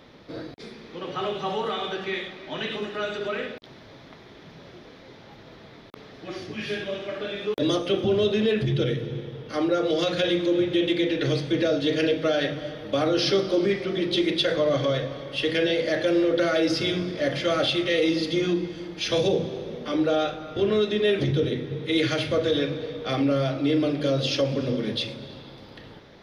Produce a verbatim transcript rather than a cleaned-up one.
কোনো ভালো খবর আমাদেরকে অনেক অনুপ্রাণিত করে। মাত্র পনেরো দিনের ভিতরে আমরা মহাখালী কোভিড ডেডিকেটেড হসপিটাল, যেখানে প্রায় বারোশো কোভিড রোগীর চিকিৎসা করা হয়, সেখানে একান্নটা আইসিইউ, একশো আশিটা এইচডিইউ সহ আমরা পনেরো দিনের ভিতরে এই হাসপাতালের আমরা নির্মাণ কাজ সম্পন্ন করেছি।